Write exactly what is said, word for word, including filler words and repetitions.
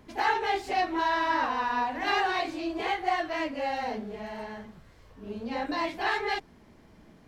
Tamashama, na lojinha da Baganha, minha mãe está